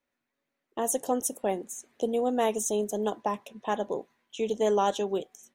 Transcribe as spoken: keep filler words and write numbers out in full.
As a consequence, the newer magazines are not back-compatible due to their larger width.